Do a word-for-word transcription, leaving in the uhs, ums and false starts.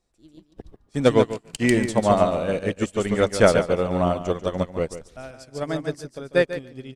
Sindaco, chi insomma è, è giusto ringraziare per una giornata come questa? Eh, sicuramente il settore tecnico,